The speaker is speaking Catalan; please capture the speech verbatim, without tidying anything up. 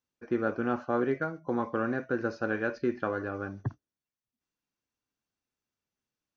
activa d'una fàbrica com a colònia pels assalariats que hi treballaven.